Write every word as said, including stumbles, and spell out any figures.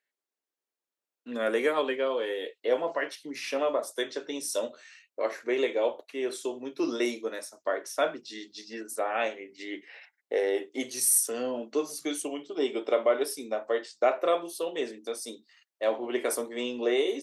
Ah, legal, legal. É, é uma parte que me chama bastante atenção. Eu acho bem legal porque eu sou muito leigo nessa parte, sabe? De, de design, de é, edição, todas as coisas eu sou muito leigo. Eu trabalho assim, na parte da tradução mesmo. Então, assim, é uma publicação que vem em inglês.